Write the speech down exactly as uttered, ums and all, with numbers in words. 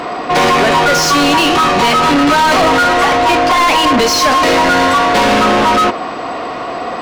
私に電話をかけたいんでしょ。